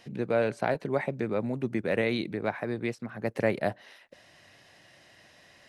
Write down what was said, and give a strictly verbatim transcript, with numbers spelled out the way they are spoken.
بتبقى ساعات الواحد بيبقى موده بيبقى رايق، بيبقى حابب يسمع حاجات رايقة.